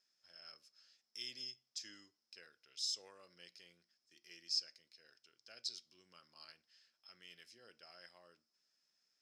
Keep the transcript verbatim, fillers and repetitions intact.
I have eighty-two characters. Sora making the eighty-second character. That just blew my mind. I mean, if you're a diehard